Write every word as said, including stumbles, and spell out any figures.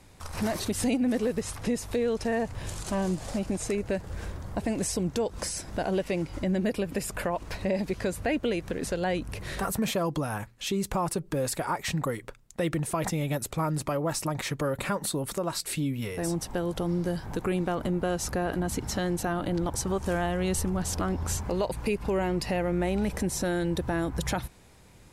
You can actually see in the middle of this, this field here, um, you can see the, I think there's some ducks that are living in the middle of this crop here because they believe that it's a lake. That's Michelle Blair. She's part of Bursker Action Group. They've been fighting against plans by West Lancashire Borough Council for the last few years. They want to build on the, the Greenbelt in Bursker, and as it turns out in lots of other areas in West Lancs. A lot of people around here are mainly concerned about the traffic.